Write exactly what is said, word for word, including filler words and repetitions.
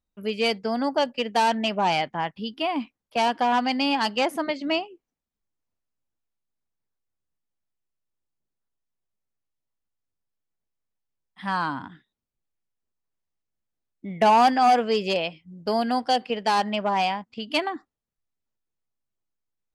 विजय दोनों का किरदार निभाया था। ठीक है, क्या कहा मैंने, आ गया समझ में? हाँ, डॉन और विजय दोनों का किरदार निभाया। ठीक है ना।